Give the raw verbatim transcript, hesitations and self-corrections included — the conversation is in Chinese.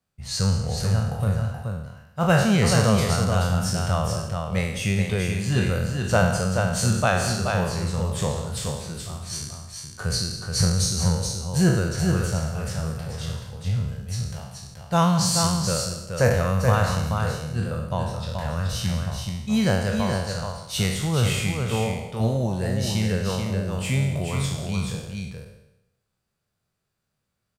生活非常困难，老百姓也收到传单，知道了美军对日本战争失败之后的一种做的处置方式。可是什么时候日本才会才会投降？没有人知道。当时的在台湾发行的日本报纸叫《台湾新报》，依然在报上写出了许多鼓舞人心的这种军国主义的